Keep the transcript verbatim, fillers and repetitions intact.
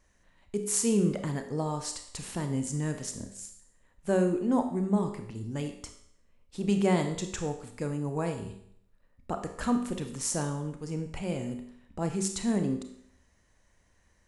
It seemed an at last to Fanny's nervousness, though not remarkably late. He began to talk of going away, but the comfort of the sound was impaired by his turning